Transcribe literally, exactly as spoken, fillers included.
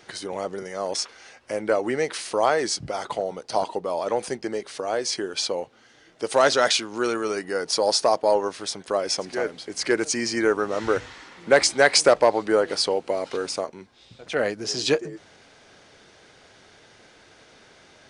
because we don't have anything else. And uh, we make fries back home at Taco Bell. I don't think they make fries here, so the fries are actually really, really good. So I'll stop over for some fries sometimes. It's good. It's good. It's easy to remember. Next next step up will be like a soap opera or something. That's right. This is just